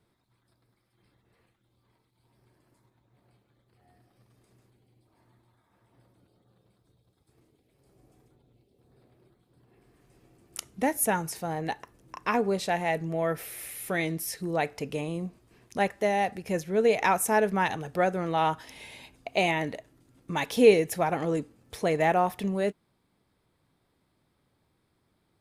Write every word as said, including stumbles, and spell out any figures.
That sounds fun. I wish I had more friends who like to game like that because really outside of my my brother-in-law and my kids who I don't really play that often with,